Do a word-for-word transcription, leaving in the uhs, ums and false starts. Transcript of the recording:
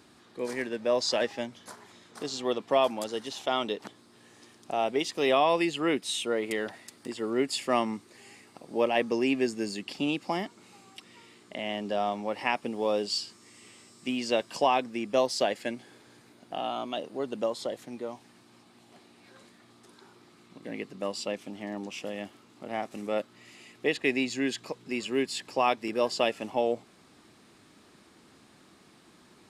Go over here to the bell siphon. This is where the problem was. I just found it. Uh, basically all these roots right here, these are roots from what I believe is the zucchini plant. And um, what happened was these uh, clogged the bell siphon. Um, I, where'd the bell siphon go? We're going to get the bell siphon here and we'll show you what happened. But basically these roots, these roots clogged the bell siphon hole.